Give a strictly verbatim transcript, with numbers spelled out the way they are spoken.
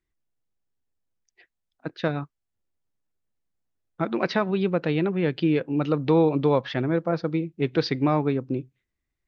अच्छा। हाँ तो अच्छा वो ये बताइए ना भैया कि मतलब दो दो ऑप्शन है मेरे पास अभी, एक तो सिग्मा हो गई अपनी,